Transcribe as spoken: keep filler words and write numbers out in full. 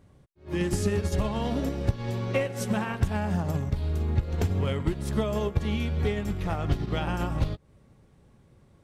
This is home, it's my town, where roots grow deep in common ground.